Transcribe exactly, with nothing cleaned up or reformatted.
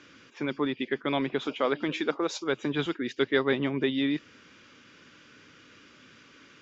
l'azione politica, economica e sociale coincida con la salvezza in Gesù Cristo, che è il regnum dei